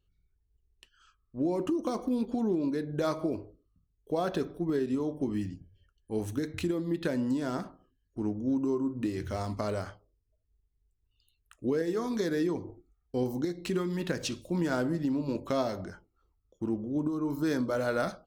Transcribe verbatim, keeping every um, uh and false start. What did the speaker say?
Bw'otuuka ku nkulungo eddako kwata ekkubo eryokubiri ovuge kilomita nnya ku luguudo oludda e Kampala. Weeyongereyo ovuge kilomita kikumi abiri mu mukaaga ku luguudo oluva e Mbarara